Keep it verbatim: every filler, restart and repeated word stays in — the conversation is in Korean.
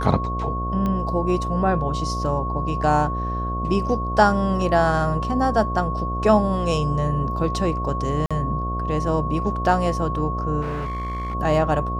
가라폭포. 음, 거기 정말 멋있어. 거기가 미국 땅이랑 캐나다 땅 국경에 있는 걸쳐 있거든. 그래서 미국 땅에서도 그 나이아가라 폭포